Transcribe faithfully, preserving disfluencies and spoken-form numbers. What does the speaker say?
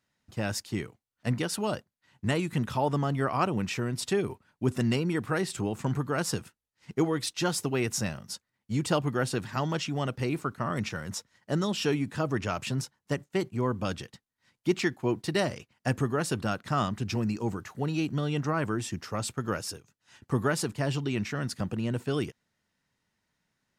Q. And guess what? Now you can call them on your auto insurance too with the Name Your Price tool from Progressive. It works just the way it sounds. You tell Progressive how much you want to pay for car insurance, and they'll show you coverage options that fit your budget. Get your quote today at Progressive dot com to join the over twenty-eight million drivers who trust Progressive. Progressive Casualty Insurance Company and Affiliate.